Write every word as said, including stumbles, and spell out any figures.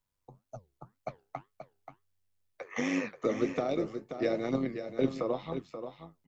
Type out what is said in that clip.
طب انت عارف، يعني انا من يعني بصراحه بصراحه